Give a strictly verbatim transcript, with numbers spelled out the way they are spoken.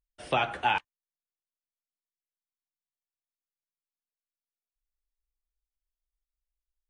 fuck up.